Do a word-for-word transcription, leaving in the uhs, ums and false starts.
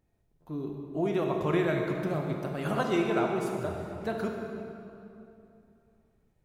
그 오히려 막 거래량이 급등하고 있다, 막 여러 가지 얘기가 나오고 있습니다. 일단 그